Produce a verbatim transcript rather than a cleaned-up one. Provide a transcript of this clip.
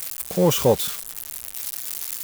Oorschot.